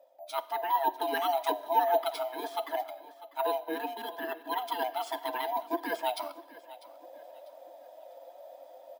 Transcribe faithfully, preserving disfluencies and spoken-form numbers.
ଯେତେବେଳେ ଆପଣମାନେ ନିଜ ଭୁଲରୁ କିଛି ନ ଶିଖନ୍ତି ଏବଂ ବାରମ୍ବାର ତାହା ପରିଚାଳନା ସେତେବେଳେ ବହୁତ ସହଜ।